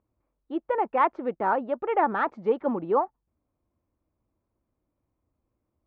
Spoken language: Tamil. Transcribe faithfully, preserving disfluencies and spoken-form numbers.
இத்தனை கேட்ச் விட்டா எப்படிடா மேட்ச் ஜெயிக்க முடியும்?